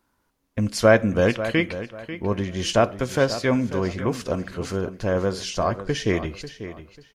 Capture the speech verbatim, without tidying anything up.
Im Zweiten Weltkrieg wurde die Stadtbefestigung durch Luftangriffe teilweise stark beschädigt.